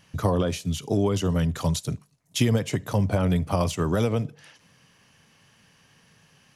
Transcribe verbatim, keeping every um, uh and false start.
correlations always remain constant. Geometric compounding paths are irrelevant.